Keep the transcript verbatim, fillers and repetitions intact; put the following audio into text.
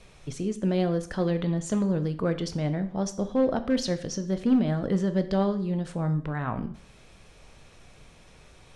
species, the male is colored in a similarly gorgeous manner, whilst the whole upper surface of the female is of a dull, uniform brown.